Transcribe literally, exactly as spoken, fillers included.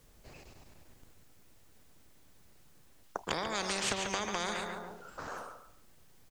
Ah, a minha chama Mamá.